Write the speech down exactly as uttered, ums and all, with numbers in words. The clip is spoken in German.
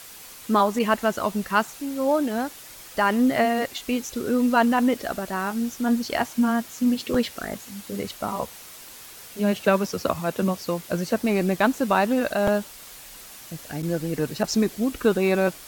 Mausi hat was auf dem Kasten, so, ne? Dann äh, spielst du irgendwann damit. Aber da muss man sich erstmal ziemlich durchbeißen, würde ich behaupten. Ja, ich glaube, es ist auch heute noch so. Also ich habe mir eine ganze Weile äh, eingeredet. Ich habe es mir gut geredet,